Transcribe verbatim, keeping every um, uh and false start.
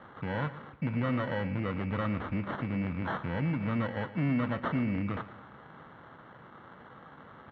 Mówiono o budowie dronów niskich wysokości, mówiono o innowacyjnych